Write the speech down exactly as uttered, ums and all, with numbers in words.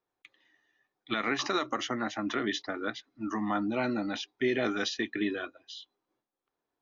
La resta de persones entrevistades romandran en espera de ser cridades.